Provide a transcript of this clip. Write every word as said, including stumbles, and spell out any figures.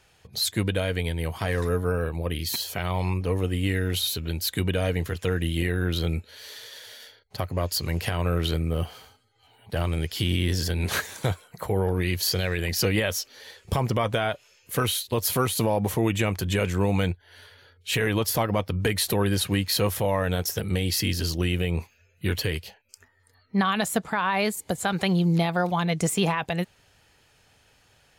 scuba diving in the Ohio River and what he's found over the years. I've been scuba diving for thirty years and talk about some encounters in the down in the Keys and coral reefs and everything. So yes, pumped about that. First, let's first of all, before we jump to Judge Ruhlman, Sherry, let's talk about the big story this week so far, and that's that Macy's is leaving. Your take? Not a surprise, but something you never wanted to see happen.